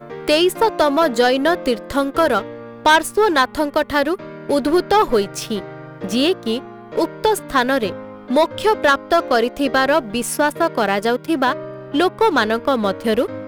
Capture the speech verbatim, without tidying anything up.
ତେଇଶତମ ଜୈନ ତୀର୍ଥଙ୍କର ପାର୍ଶ୍ୱନାଥଙ୍କଠାରୁ ଉଦ୍ଭୂତ ହୋଇଛି, ଯିଏକି ଉକ୍ତ ସ୍ଥାନରେ ମୋକ୍ଷ ପ୍ରାପ୍ତ କରିଥିବାର ବିଶ୍ୱାସ କରାଯାଉଥିବା ଲୋକମାନଙ୍କ ମଧ୍ୟରୁ